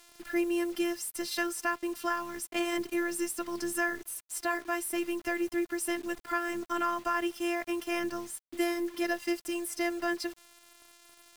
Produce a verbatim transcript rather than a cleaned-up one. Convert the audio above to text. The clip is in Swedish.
Premium gifts to show-stopping flowers and irresistible desserts. Start by saving thirty-three percent with Prime on all body care and candles. Then get a fifteen stem bunch of